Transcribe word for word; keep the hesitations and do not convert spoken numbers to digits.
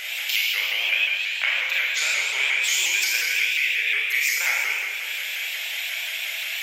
Usato come sulle statistiche orchestrate